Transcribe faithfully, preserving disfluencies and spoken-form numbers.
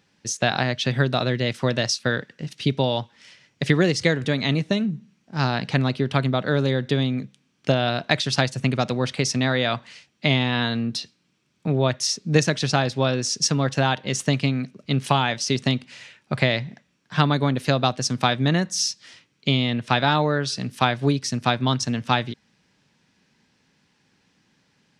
is that I actually heard the other day for this, for if people, if you're really scared of doing anything, uh, kind of like you were talking about earlier, doing the exercise to think about the worst case scenario. And what this exercise was similar to that is thinking in five. So you think, okay, how am I going to feel about this in five minutes, in five hours, in five weeks, in five months, and in five years?